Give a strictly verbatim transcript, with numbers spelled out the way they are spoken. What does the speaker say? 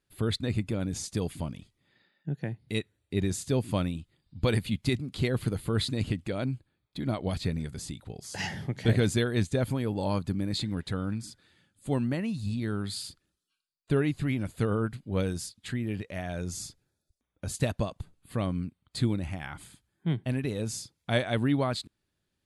First Naked Gun is still funny. Okay. It It is still funny, but if you didn't care for the first Naked Gun, do not watch any of the sequels. Okay. Because there is definitely a law of diminishing returns. For many years, thirty-three and a third was treated as a step up from two and a half. Hmm. And it is. I, I rewatched